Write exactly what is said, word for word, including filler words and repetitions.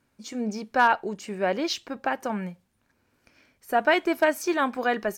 Si tu me dis pas où tu veux aller, je peux pas t'emmener. Ça n'a pas été facile hein, pour elle parce